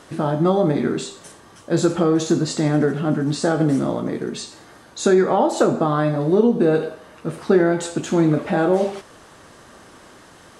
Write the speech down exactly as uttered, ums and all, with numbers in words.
five millimeters as opposed to the standard one hundred seventy millimeters. So you're also buying a little bit of clearance between the pedal